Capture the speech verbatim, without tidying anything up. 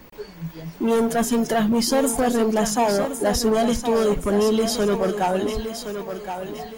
Mientras el transmisor fue reemplazado, la señal estuvo disponible solo por cable.